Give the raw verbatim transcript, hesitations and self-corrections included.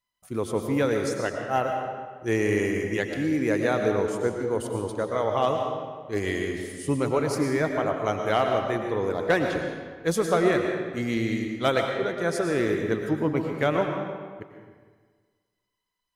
filosofía de extractar de, de aquí y de allá, de los técnicos con los que ha trabajado, eh, sus mejores ideas para plantearlas dentro de la cancha. Eso está bien, y la lectura que hace de, del fútbol mexicano